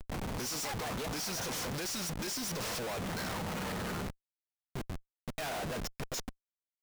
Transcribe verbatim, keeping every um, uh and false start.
This is like the, yeah. this is the this is this is the flood now. Yeah, that's